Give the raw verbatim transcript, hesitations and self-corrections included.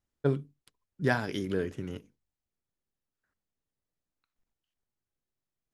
ก็ยากอีกเลยทีนี้